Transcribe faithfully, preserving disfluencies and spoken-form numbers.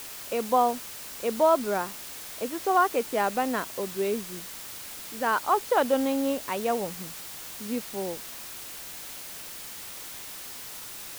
Ebol, ebol bra. Esuso wa kete aba na obrezi. Za ochi odonenyi aye wo hu. Zifo.